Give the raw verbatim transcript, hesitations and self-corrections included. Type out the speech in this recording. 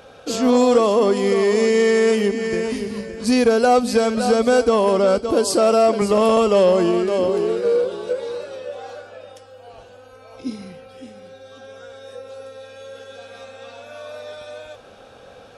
شوراییم زیر لب زمزمه دارد پسرم لالایی